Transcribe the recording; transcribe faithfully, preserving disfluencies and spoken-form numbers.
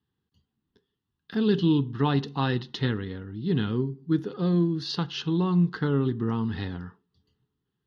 A little bright-eyed terrier, you know, with oh, such long curly brown hair.